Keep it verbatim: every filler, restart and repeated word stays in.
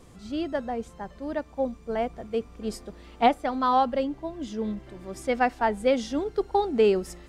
medida da estatura completa de Cristo. Essa é uma obra em conjunto, você vai fazer junto com Deus.